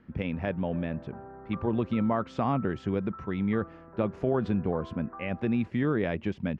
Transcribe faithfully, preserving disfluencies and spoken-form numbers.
campaign had momentum. People were looking at Mark Saunders, who had the Premier Doug Ford's endorsement. Anthony Furey, I just mentioned.